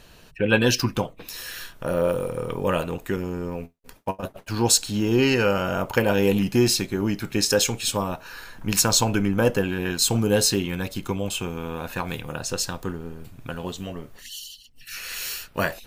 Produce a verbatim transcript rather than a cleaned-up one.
Tu as de la neige tout le temps. Euh, voilà, donc euh, on pourra toujours skier. Euh, après, la réalité, c'est que oui, toutes les stations qui sont à mille cinq cents, deux mille mètres, elles, elles sont menacées. Il y en a qui commencent euh, à fermer. Voilà, ça c'est un peu le malheureusement le. Ouais.